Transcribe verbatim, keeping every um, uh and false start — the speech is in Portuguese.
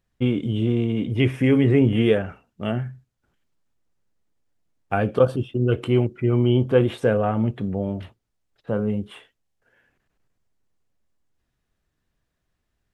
de, de filmes em dia, né? Aí tô assistindo aqui um filme Interestelar, muito bom, excelente.